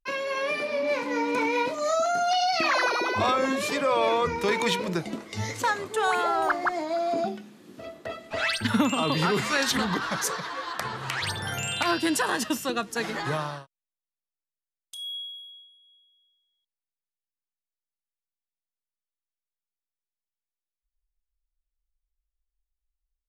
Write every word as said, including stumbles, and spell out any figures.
아유 싫어. 더 있고 싶은데. 삼촌. 아 위로해 주는 거야. 아 괜찮아졌어 갑자기. 야.